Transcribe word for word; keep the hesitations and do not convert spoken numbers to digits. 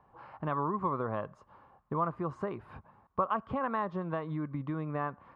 and have a roof over their heads. They want to feel safe. But I can't imagine that you would be doing that